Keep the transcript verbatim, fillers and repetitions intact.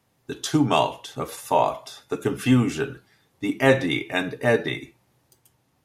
The tumult of thought, the confusion, the eddy and eddy.